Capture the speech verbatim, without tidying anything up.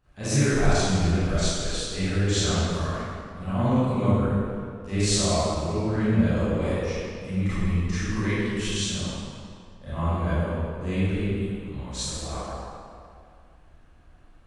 As they were passing near the precipice, they heard a sound of crying, and on looking over, they saw a little green meadow wedged in between two great heaps of snow, and on the meadow lay a baby amongst the flowers.